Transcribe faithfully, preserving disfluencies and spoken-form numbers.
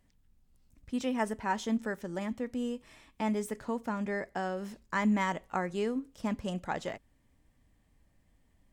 P J has a passion for philanthropy and is the co-founder of I'm Mad Are You campaign project.